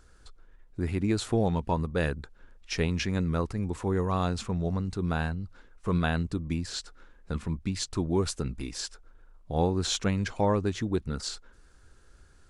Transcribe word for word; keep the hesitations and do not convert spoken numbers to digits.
The hideous form upon the bed, changing and melting before your eyes from woman to man, from man to beast, and from beast to worse than beast, all this strange horror that you witness,